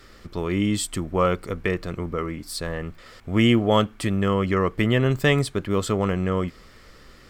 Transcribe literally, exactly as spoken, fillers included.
employees to work a bit on Uber Eats, and we want to know your opinion on things, but we also want to know